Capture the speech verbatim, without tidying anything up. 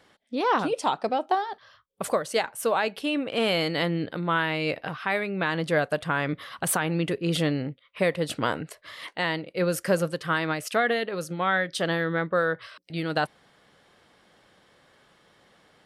Yeah. Can you talk about that? Of course, yeah. So I came in and my hiring manager at the time assigned me to Asian Heritage Month. And it was because of the time I started. It was March. And I remember, you know, that